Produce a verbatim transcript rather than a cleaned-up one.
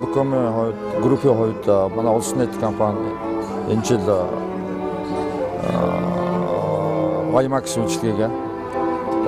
Kommer har gruppi hoita mana olsnet kampanja enchilda Vaymax uchliga